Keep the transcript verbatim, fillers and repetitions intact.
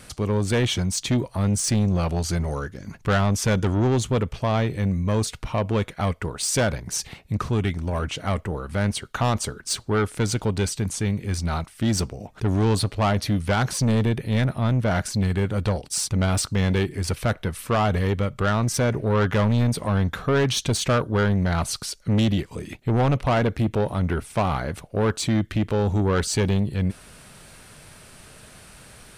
hospitalizations to unseen levels in Oregon. Brown said the rules would apply in most public outdoor settings, including large outdoor events or concerts, where physical distancing is not feasible. The rules apply to vaccinated and unvaccinated adults. The mask mandate is effective Friday, but Brown said Oregonians are encouraged to start wearing masks immediately. It won't apply to people under five or to people who are sitting in